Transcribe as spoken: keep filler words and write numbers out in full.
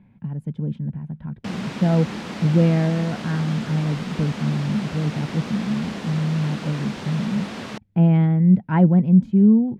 I had a situation in the past I've talked about on the show where um, I had a boyfriend break up with me and we had overturned. And I went into